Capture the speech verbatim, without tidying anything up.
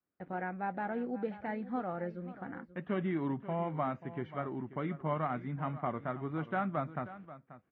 سپارم و برای او بهترین ها را آرزو می کنم. اتحادیه اروپا و سه کشور اروپایی پا را از این هم فراتر گذاشتند و از